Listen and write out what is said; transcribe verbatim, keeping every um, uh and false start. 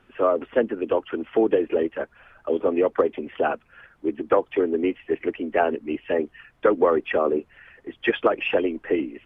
So I was sent to the doctor, and four days later, I was on the operating slab with the doctor and the anaesthetist looking down at me saying, "Don't worry, Charlie, it's just like shelling peas."